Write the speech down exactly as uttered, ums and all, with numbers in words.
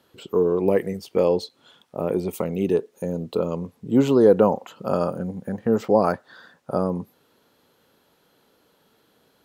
or lightning spells uh, is if I need it, and um, usually I don't, uh, and, and here's why. Um,